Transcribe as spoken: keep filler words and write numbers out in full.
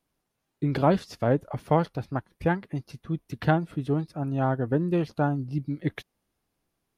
In Greifswald erforscht das Max-Planck-Institut die Kernfusionsanlage Wendelstein sieben X.